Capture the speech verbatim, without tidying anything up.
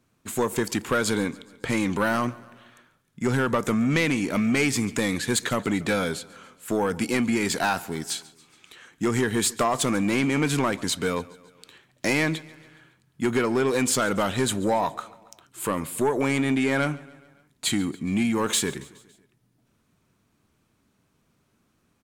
four fifty President Payne Brown, you'll hear about the many amazing things his company does for the N B A's athletes. You'll hear his thoughts on the name, image, and likeness bill, and you'll get a little insight about his walk from Fort Wayne, Indiana to New York City.